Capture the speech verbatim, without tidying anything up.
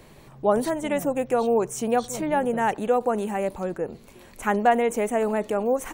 원산지를 속일 경우 징역 칠 년이나 일억 원 이하의 벌금, 잔반을 재사용할 경우